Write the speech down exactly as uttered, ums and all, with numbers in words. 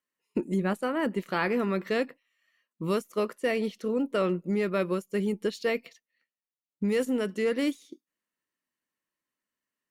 Ich weiß auch nicht, die Frage haben wir gekriegt, was tragt sie eigentlich drunter und mir bei was dahinter steckt. Wir sind natürlich